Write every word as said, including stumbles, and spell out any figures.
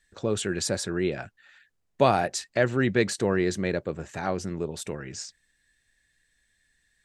closer to Caesarea. But every big story is made up of a thousand little stories.